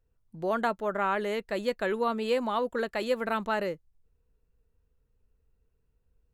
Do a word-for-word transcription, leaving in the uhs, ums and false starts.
போண்டா போடுற ஆளு கைய கழுவாமயே மாவுக்குள்ள கைய விடுறான் பாரு.